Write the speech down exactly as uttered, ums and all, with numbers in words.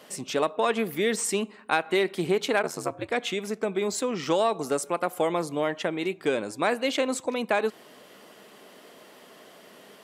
ela pode vir sim a ter que retirar seus aplicativos e também os seus jogos das plataformas norte-americanas. Mas deixa aí nos comentários